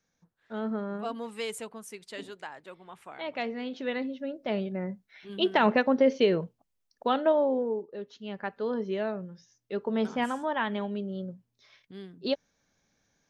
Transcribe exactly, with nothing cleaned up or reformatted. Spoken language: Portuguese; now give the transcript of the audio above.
Aham. Vamos ver se eu consigo te ajudar de alguma É, que forma. a gente vê, a gente não entende, né? Então, o Uhum. que aconteceu? Quando eu tinha quatorze anos, eu comecei a Nossa. namorar, né, um menino. Hum.